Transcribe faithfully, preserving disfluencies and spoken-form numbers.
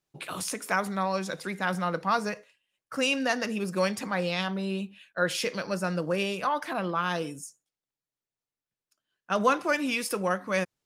oh, six thousand dollars, a three thousand dollars deposit, claimed then that he was going to Miami or a shipment was on the way, all kind of lies. At one point, he used to work with